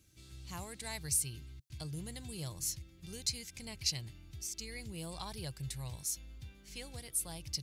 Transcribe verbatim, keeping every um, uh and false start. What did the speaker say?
power driver seat, aluminum wheels, Bluetooth connection, steering wheel audio controls. Feel what it's like to